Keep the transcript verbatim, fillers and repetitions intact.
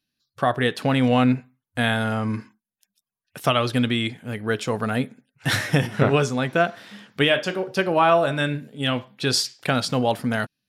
property at twenty-one. Um, I thought I was going to be like rich overnight. It wasn't like that. But yeah, it took, took a while, and then, you know, just kind of snowballed from there.